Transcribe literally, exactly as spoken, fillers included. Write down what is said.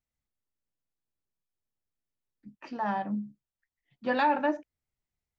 claro. Yo la verdad es